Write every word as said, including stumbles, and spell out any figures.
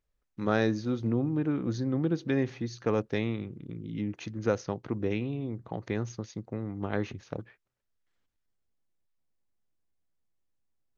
Mas os números, os inúmeros benefícios que ela tem e utilização para o bem compensam assim com margem, sabe?